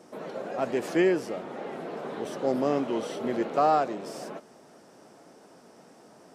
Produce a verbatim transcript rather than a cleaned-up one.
a defesa, os comandos militares,